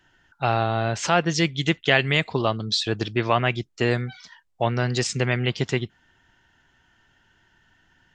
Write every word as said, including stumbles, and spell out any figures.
Aa, sadece gidip gelmeye kullandım bir süredir. Bir Van'a gittim. Ondan öncesinde memlekete gittim.